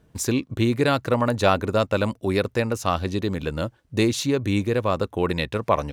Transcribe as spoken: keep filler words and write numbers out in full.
സിൽ ഭീകരാക്രമണ ജാഗ്രതാ തലം ഉയർത്തേണ്ട സാഹചര്യമില്ലെന്ന് ദേശീയ ഭീകരവാദ കോഡിനേറ്റർ പറഞ്ഞു.